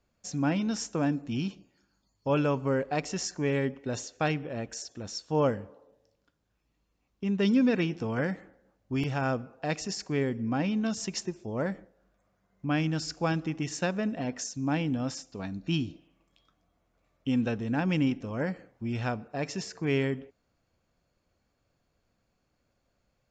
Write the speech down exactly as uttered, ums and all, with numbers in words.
minus twenty all over x squared plus five x plus four. In the numerator, we have x squared minus sixty-four minus quantity seven x minus twenty. In the denominator, we have x squared